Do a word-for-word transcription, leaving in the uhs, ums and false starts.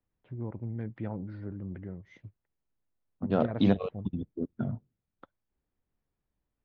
Gördüm ve bir an üzüldüm biliyor musun? Hani Ya gerçekten. inanılmaz bir şey ya.